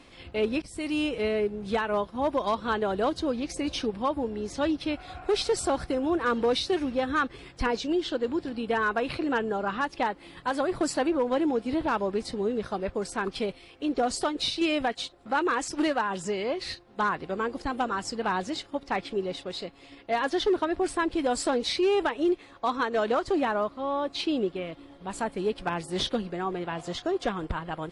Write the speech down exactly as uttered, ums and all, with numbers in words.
یک سری یراق‌ها و آهن‌آلات و یک سری چوب‌ها و میزهایی که پشت ساختمون انباشته روی هم تجمیع شده بود رو دیدم و این خیلی من ناراحت کرد. از آقای خسروی به عنوان مدیر روابط عمومی میخوام بپرسم که این داستان چیه و چ... و مسئول ورزش. بله به من گفتم و مسئول ورزش خب تکمیلش باشه. ازشون میخوام بپرسم که داستان چیه و این آهن‌آلات و یراق‌ها چی میگه وسط یک ورزشگاهی به نام ورزشگاه جهان پهلوان.